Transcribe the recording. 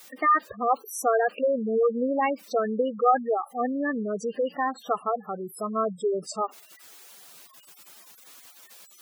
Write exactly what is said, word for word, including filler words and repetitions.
ता थप सडकले मोर्नीलाई चण्डीगढ र अन्य नजिकैका शहरहरूसँग जोड्छ।